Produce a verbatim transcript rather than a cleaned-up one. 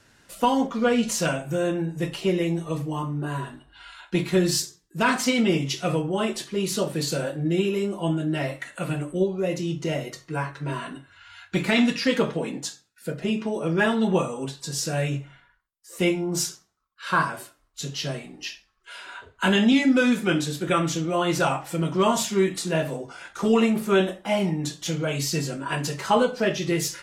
far greater than the killing of one man, because that image of a white police officer kneeling on the neck of an already dead black man became the trigger point for people around the world to say, things have to change. And a new movement has begun to rise up from a grassroots level, calling for an end to racism and to colour prejudice